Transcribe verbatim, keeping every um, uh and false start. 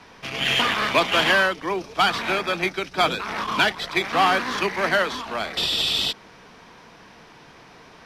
But the hair grew faster than he could cut it. Next, he tried super hairspray.